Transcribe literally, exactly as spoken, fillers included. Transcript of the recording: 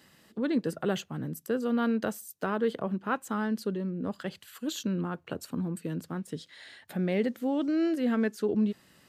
unbedingt das Allerspannendste, sondern dass dadurch auch ein paar Zahlen zu dem noch recht frischen Marktplatz von Home vierundzwanzig vermeldet wurden. Sie haben jetzt so um die